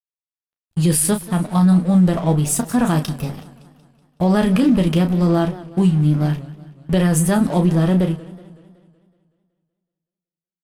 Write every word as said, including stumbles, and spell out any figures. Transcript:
Йосыф һәм аның ун бер абыйсы кырга китәләр. Алар гел бергә булалар, уйныйлар. Бераздан абыйлары бер